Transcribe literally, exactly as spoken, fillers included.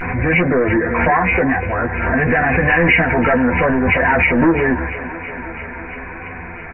visibility across the network. And again, I think any central government authority would say absolutely